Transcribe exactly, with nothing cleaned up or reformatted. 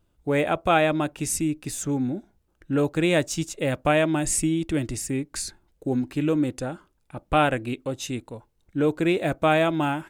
we apaya ma Kisii Kisumu lokri achich e apaya ma C twenty-six kuom kilomita apar gi ochiko. Lokri e apaya ma